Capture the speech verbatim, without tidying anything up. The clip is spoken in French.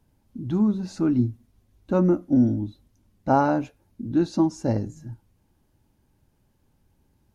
douze Sauli, tome onze, page deux cent seize.